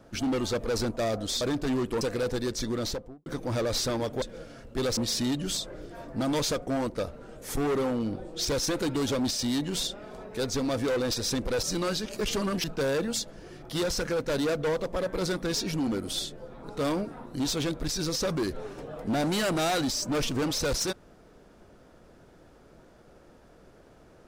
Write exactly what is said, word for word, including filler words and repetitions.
Os números apresentados, quarenta e oito, a Secretaria de Segurança Pública com relação a pelos homicídios. Na nossa conta foram sessenta e dois homicídios, quer dizer, uma violência sem precedentes, e nós questionamos critérios que a Secretaria adota para apresentar esses números. Então, isso a gente precisa saber. Na minha análise, nós tivemos sessenta